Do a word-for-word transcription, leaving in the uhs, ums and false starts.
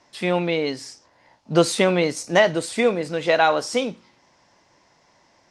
filmes, dos filmes, né, dos filmes no geral assim,